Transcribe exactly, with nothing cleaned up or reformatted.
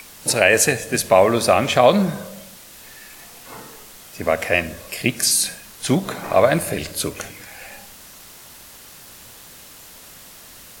unsere Reise des Paulus anschauen. Sie war kein Kriegszug, aber ein Feldzug.